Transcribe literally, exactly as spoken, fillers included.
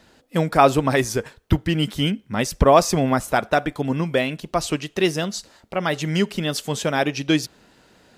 Em um caso mais tupiniquim, mais próximo, uma startup como Nubank passou de trezentos para mais de mil e quinhentos funcionários de dois